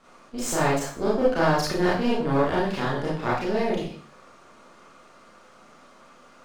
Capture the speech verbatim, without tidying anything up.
Besides, local gods could not be ignored on account of their popularity.